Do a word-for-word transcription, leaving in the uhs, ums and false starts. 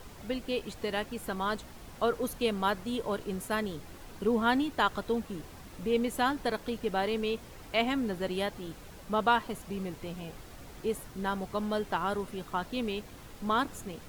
बल्कि इश्तराकी समाज और उसके मादी और इंसानी रूहानी ताकतों की बेमिसाल तरक्की के बारे में अहम नज़रियाती मबाहिस भी मिलते हैं। इस नामुकम्मल तारुफ़ी खाके में मार्क्स ने